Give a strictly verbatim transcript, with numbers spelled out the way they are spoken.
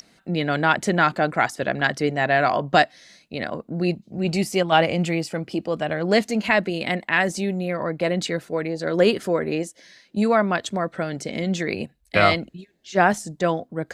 you know, not to knock on CrossFit. I'm not doing that at all. But, you know, we, we do see a lot of injuries from people that are lifting heavy. And as you near or get into your forties or late forties, you are much more prone to injury. Yeah. And you just don't recover.